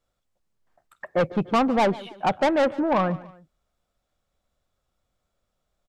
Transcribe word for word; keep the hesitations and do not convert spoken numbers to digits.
É que quando vai, até mesmo antes,